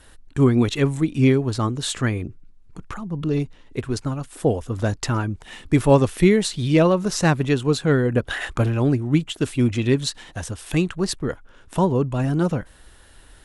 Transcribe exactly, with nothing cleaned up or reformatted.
during which every ear was on the strain, but probably it was not a fourth of that time before the fierce yell of the savages was heard, but it only reached the fugitives as a faint whisper, followed by another.